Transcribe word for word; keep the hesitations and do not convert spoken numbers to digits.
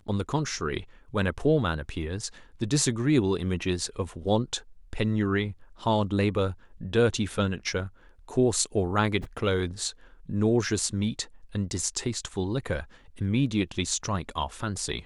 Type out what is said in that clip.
On the contrary, when a poor man appears, the disagreeable images of want, penury, hard labour, dirty furniture, coarse or ragged clothes, nauseous meat, and distasteful liquor immediately strike our fancy.